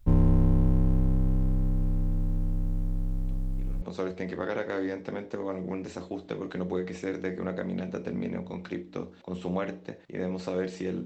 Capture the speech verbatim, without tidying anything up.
Y los responsables tienen que pagar acá, evidentemente, con algún desajuste, porque no puede ser de que una caminata termine con cripto con su muerte, y debemos saber si el